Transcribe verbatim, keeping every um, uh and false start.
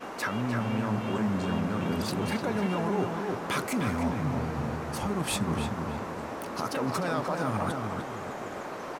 장량형, 오렌지형형, 이런 식으로 색깔형형으로 바뀌네요. 서유럽식으로. 아까 우크라이나가 빠져나가라.